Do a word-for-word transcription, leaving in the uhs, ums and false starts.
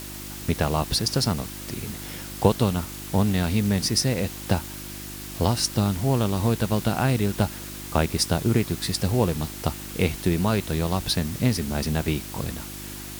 mitä lapsesta sanottiin. Kotona onnea himmensi se, että lastaan huolella hoitavalta äidiltä kaikista yrityksistä huolimatta ehtyi maito jo lapsen ensimmäisinä viikkoina.